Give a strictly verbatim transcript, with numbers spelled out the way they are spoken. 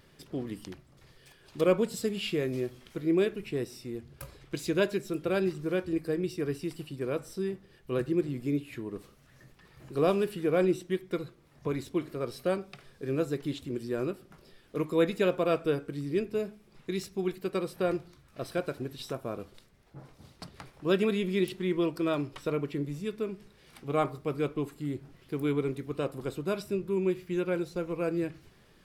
республики. В работе совещания принимает участие председатель Центральной избирательной комиссии Российской Федерации Владимир Евгеньевич Чуров, главный федеральный инспектор по Республике Татарстан Ринат Закиевич Тимирзянов, руководитель аппарата президента Республики Татарстан Асхат Ахметович Сафаров. Владимир Евгеньевич прибыл к нам с рабочим визитом в рамках подготовки к выборам депутатов Государственной Думы Федерального собрания